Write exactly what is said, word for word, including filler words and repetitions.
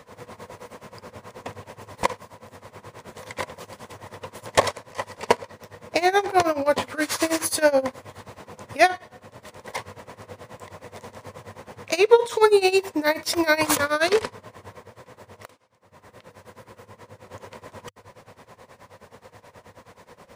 And I'm going to watch pretty soon, so, yep. April twenty-eighth, nineteen ninety-nine.